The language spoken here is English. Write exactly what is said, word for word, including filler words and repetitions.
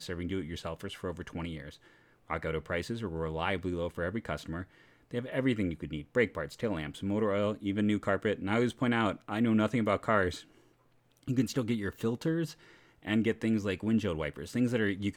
serving do-it-yourselfers for over twenty years. Rock Auto prices are reliably low for every customer. They have everything you could need: brake parts, tail lamps, motor oil, even new carpet. And I always point out, I know nothing about cars. You can still get your filters and get things like windshield wipers, things that are you